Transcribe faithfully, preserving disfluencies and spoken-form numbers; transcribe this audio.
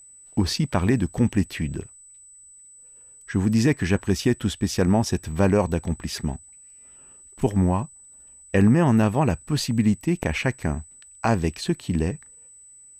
aussi parler de complétude. Je vous disais que j'appréciais tout spécialement cette valeur d'accomplissement. Pour moi, elle met en avant la possibilité qu'a chacun, avec ce qu'il est,